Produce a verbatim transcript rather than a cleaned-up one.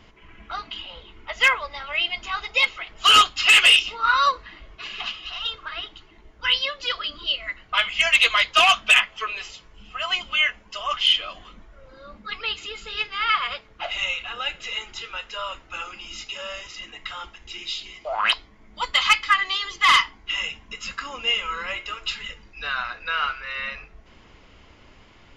Okay, Azur will never even tell the difference. Little Timmy! Whoa! Hey, Mike. What are you doing here? I'm here to get my dog back from this really weird dog show. Uh, what makes you say that? Hey, I like to enter my dog Boney's, guys, in the competition. What the heck kind of name is that? Hey, it's a cool name, alright? Don't trip. Nah, nah, man.